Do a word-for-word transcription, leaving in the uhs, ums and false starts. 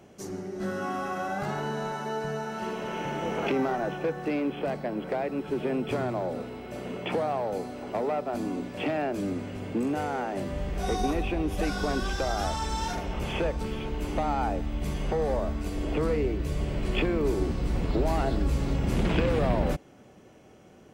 T-minus fifteen seconds. Guidance is internal. twelve, eleven, ten, nine. Ignition sequence start. six, five, four, three, two, one, zero.